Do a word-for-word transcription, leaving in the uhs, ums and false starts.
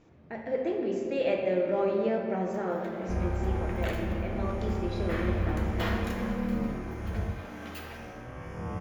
I, I think we stay at the Royal Plaza expensive hotel I think M R T station only downstairs